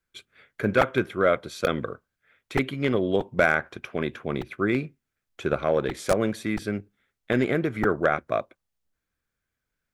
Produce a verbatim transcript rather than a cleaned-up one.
conducted throughout December, taking in a look back to twenty twenty-three, to the holiday selling season, and the end-of-year wrap-up.